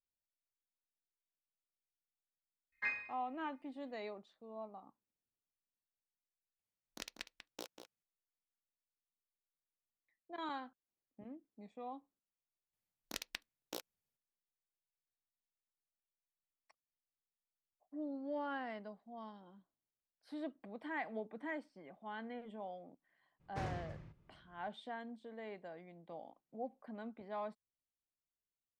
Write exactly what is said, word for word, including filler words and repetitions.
哦，那必须得有车了。那，嗯，你说，户外的话，其实不太，我不太喜欢那种，呃，爬山之类的运动。我可能比较